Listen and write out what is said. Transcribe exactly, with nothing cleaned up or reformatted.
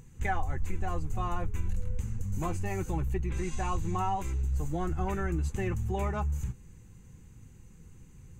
Check out our two thousand five Mustang with only fifty-three thousand miles. It's a one owner in the state of Florida.